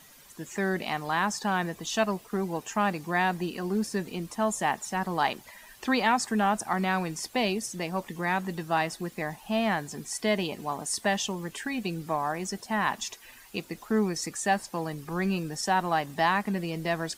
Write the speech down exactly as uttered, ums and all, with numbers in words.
It's the third and last time that the shuttle crew will try to grab the elusive Intelsat satellite. Three astronauts are now in space. They hope to grab the device with their hands and steady it while a special retrieving bar is attached. If the crew is successful in bringing the satellite back into the Endeavour's